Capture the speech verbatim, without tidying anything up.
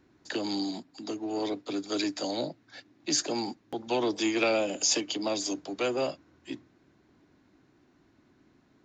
Искам да говоря предварително. Искам отбора да играе всеки мач за победа